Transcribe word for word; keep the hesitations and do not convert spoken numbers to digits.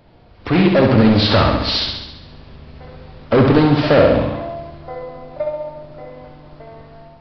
Pre-opening stance. Opening form.